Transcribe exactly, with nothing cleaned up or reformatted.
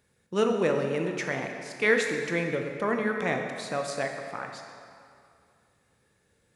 Little Willie in the track scarcely dreamed of a thornier path of self-sacrifice.